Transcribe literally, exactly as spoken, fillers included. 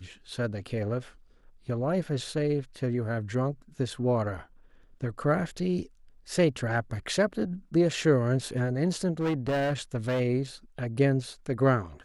said the Caliph, "your life is saved till you have drunk this water." The crafty satrap accepted the assurance and instantly dashed the vase against the ground.